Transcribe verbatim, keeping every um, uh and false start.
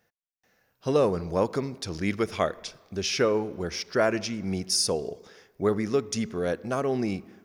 Hello and welcome to Lead with Heart, the show where strategy meets soul, where we look deeper at not only